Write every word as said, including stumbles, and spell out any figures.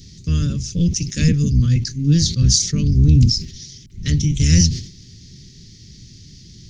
a faulty cable might whiz by strong winds, and it has